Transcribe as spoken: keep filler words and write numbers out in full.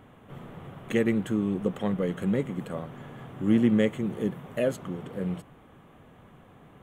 getting to the point where you can make a guitar, really making it as good and